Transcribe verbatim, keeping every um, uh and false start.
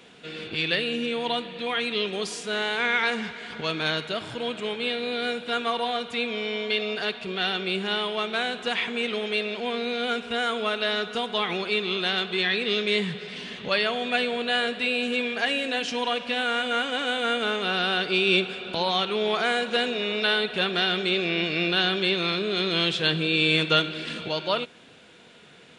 إليه يرد علم الساعة وما تخرج من ثمرات من أكمامها وما تحمل من أنثى ولا تضع إلا بعلمه ويوم يناديهم أين شركائي قالوا آذنا كما منا من شهيد وضل